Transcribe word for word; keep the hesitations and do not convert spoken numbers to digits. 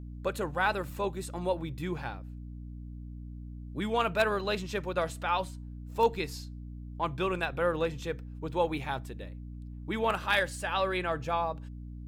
but to rather focus on what we do have. We want a better relationship with our spouse. Focus on building that better relationship with what we have today. We want a higher salary in our job.